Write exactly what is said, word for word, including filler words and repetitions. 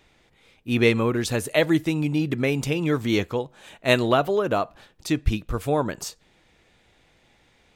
eBay Motors has everything you need to maintain your vehicle and level it up to peak performance.